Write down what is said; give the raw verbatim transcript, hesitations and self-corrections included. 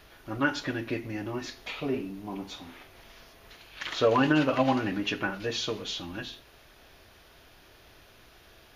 and that's going to give me a nice clean monotone. So I know that I want an image about this sort of size.